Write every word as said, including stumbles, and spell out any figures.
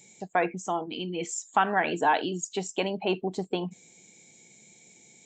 to focus on in this fundraiser is just getting people to think